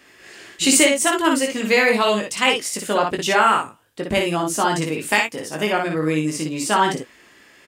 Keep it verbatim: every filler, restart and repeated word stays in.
She said sometimes it can vary how long it takes to fill up a jar, depending on scientific factors. I think I remember reading this in New Scientist.